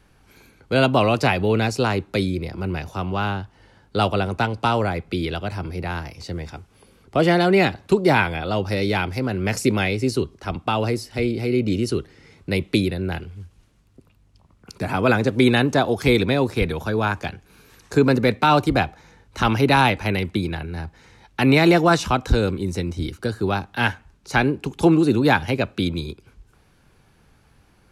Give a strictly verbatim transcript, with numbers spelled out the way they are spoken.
เวลาเราบอกเราจ่ายโบนัสรายปีเนี่ยมันหมายความว่าเรากำลังตั้งเป้ารายปีแล้วก็ทำให้ได้ใช่ไหมครับเพราะฉะนั้นแล้วเนี่ยทุกอย่างอ่ะเราพยายามให้มัน maximize ที่สุดทำเป้าให้ให้ให้ได้ดีที่สุดในปีนั้นๆแต่ถามว่าหลังจากปีนั้นจะโอเคหรือไม่โอเคเดี๋ยวค่อยว่ากันคือมันจะเป็นเป้าที่แบบทำให้ได้ภายในปีนั้นนะครับอันนี้เรียกว่า short term incentive ก็คือว่าอ่ะฉันทุ่มทุกสิ่งทุกอย่างให้กับปีนี้